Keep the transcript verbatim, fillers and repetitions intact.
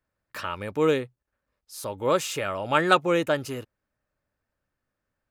खांबे पळय, सगळो शेळो मांडला पळय तांचेर.